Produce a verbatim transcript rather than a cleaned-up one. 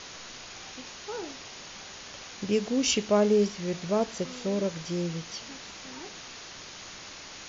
бегущий по лезвию двадцать сорок девять